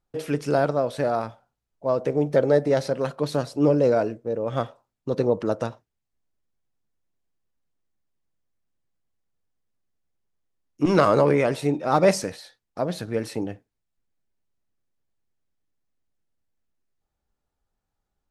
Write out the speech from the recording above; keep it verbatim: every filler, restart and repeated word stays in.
Netflix, la verdad, o sea, cuando tengo internet y hacer las cosas no legal, pero ajá, no tengo plata. No, no voy al cine. A veces, a veces voy al cine.